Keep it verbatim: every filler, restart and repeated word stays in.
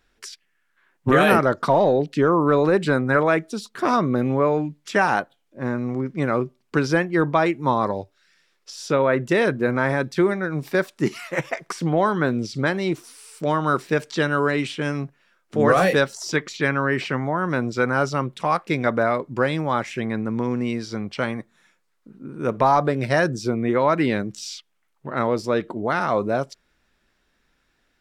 You're right. not a cult. You're a religion. They're like, just come and we'll chat and, we, you know, present your bite model. So I did. And I had two hundred fifty ex-Mormons, many former fifth generation, fourth, right. fifth, sixth generation Mormons. And as I'm talking about brainwashing and the Moonies and China, the bobbing heads in the audience, I was like, wow, that's